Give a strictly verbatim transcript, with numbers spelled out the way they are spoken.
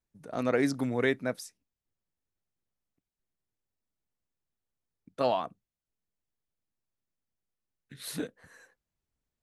انا رئيس جمهورية نفسي. طبعا.